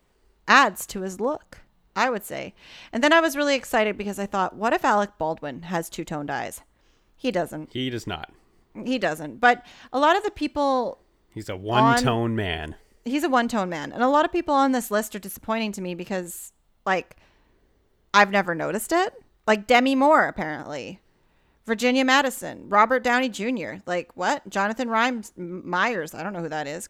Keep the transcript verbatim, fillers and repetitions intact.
adds to his look, I would say. And then I was really excited because I thought, what if Alec Baldwin has two-toned eyes? He doesn't. He does not. He doesn't. But a lot of the people... He's a one-tone on, man. He's a one-tone man. And a lot of people on this list are disappointing to me because, like, I've never noticed it. Like Demi Moore, apparently. Virginia Madison. Robert Downey Junior Like, what? Jonathan Rhimes Myers. I don't know who that is.